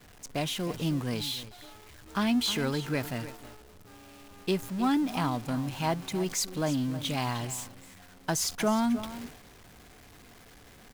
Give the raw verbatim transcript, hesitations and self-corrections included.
Special English. I'm Shirley Griffith. If one album had to explain jazz, a strong